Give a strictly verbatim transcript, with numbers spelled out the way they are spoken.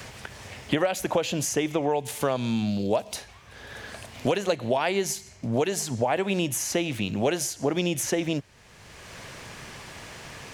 You ever ask the question, save the world from what? What is like, why is, what is, why do we need saving? What is, what do we need saving